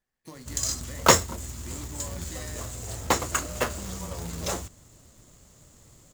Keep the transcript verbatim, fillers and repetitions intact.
做一些准备，比如说先。